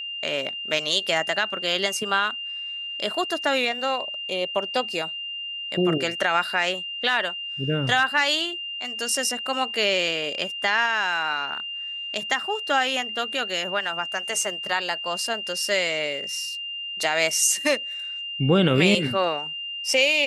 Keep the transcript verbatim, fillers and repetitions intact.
eh, vení, quédate acá, porque él encima eh, justo está viviendo eh, por Tokio, eh, porque Uh, él trabaja ahí, claro, mirá. trabaja ahí, entonces es como que está, está justo ahí en Tokio, que es, bueno, es bastante central la cosa, entonces, ya ves, Bueno, me bien. dijo, sí.